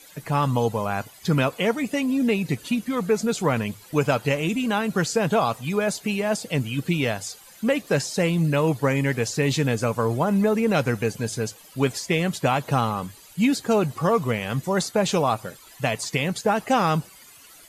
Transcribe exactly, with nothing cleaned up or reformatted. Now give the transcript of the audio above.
Com mobile app to mail everything you need to keep your business running with up to eighty-nine percent off U S P S and U P S. Make the same no-brainer decision as over one million other businesses with Stamps dot com. Use code PROGRAM for a special offer. That's Stamps dot com.